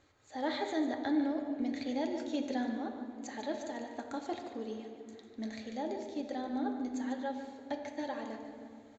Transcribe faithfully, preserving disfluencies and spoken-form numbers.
صراحة لأنه من خلال الكيدراما تعرفت على الثقافة الكورية، من خلال الكيدراما نتعرف أكثر على